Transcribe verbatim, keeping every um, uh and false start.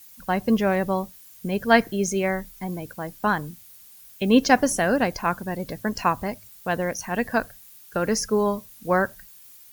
make life enjoyable, make life easier, and make life fun. In each episode, I talk about a different topic, whether it's how to cook, go to school, work,